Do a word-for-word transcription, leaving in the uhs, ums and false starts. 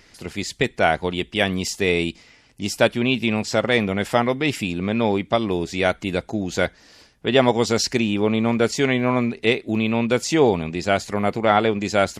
spettacoli e piagnistei. Gli Stati Uniti non si arrendono e fanno bei film, noi pallosi atti d'accusa. Vediamo cosa scrivono. Un'inondazione è un'inondazione, un disastro naturale è un disastro